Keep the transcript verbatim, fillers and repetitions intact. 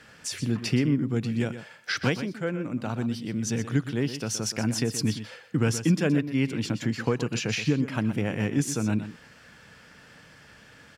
viele Themen, über die wir sprechen können. Und da bin ich eben sehr glücklich, dass das Ganze jetzt nicht übers Internet geht und ich natürlich heute recherchieren kann, wer er ist, sondern